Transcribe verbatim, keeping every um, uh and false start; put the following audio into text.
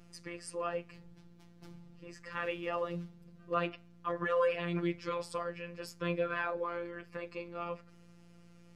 speaks like he's kind of yelling, like a really angry drill sergeant. Just think of that while you're thinking of